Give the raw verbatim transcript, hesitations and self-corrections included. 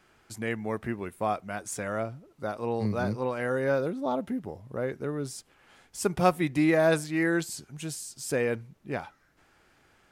name more people he fought. Matt Serra, that little mm-hmm. that little area. There's a lot of people, right? There was some Puffy Diaz years. I'm just saying, yeah.